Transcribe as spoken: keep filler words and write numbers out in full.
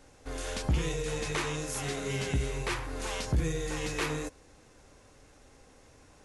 Busy, busy.